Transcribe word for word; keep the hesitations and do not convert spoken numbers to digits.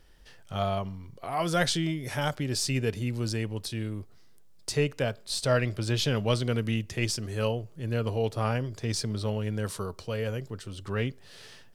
Um, I was actually happy to see that he was able to take that starting position. It wasn't going to be Taysom Hill in there the whole time. Taysom was only in there for a play, I think, which was great.